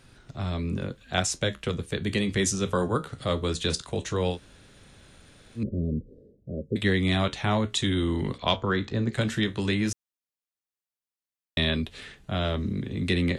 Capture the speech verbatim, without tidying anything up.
um, aspect or the beginning phases of our work uh, was just cultural and uh, figuring out how to operate in the country of Belize and um, getting